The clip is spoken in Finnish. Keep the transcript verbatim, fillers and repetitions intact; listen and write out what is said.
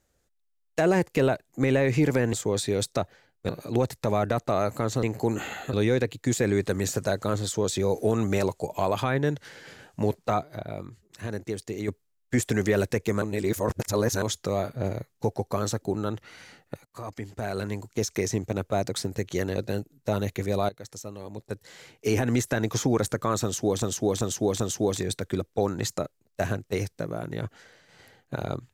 Tällä hetkellä meillä ei ole hirveän suosioista luotettavaa dataa. Kansan, niin kun, on joitakin kyselyitä, missä tämä kansansuosio on melko alhainen, mutta äh, hänen tietysti ei ole pystynyt vielä tekemään eli nostoa äh, koko kansakunnan äh, kaapin päällä niin kuin keskeisimpänä päätöksentekijänä, joten tämä on ehkä vielä aikaista sanoa, mutta et, ei hän mistään niin kuin suuresta kansansuosan suosan suosan suosiosta kyllä ponnista tähän tehtävään ja äh,